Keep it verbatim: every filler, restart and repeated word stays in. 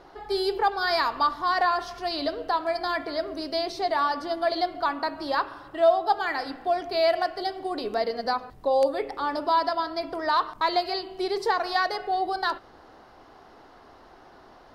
തീവ്രമായ മഹാരാഷ്ട്രയിലും തമിഴ്നാട്ടിലും വിദേശ രാജ്യങ്ങളിലും കണ്ടെത്തിയ രോഗമാണ് ഇപ്പോൾ കേരളത്തിലും കൂടി വരുന്നത്. കോവിഡ് അണുബാധ വന്നിട്ടുള്ള അല്ലെങ്കിൽ തിരിച്ചറിയാതെ പോകുന്ന